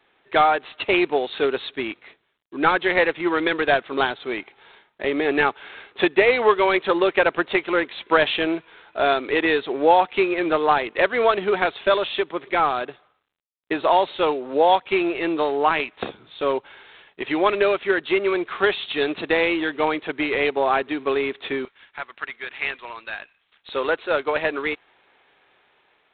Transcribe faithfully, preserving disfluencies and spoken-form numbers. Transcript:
God's table, so to speak. Nod your head if you remember that from last week. Amen. Now, today we're going to look at a particular expression. Um, it is walking in the light. Everyone who has fellowship with God is also walking in the light. So if you want to know if you're a genuine Christian, today you're going to be able, I do believe, to have a pretty good handle on that. So let's uh, go ahead and read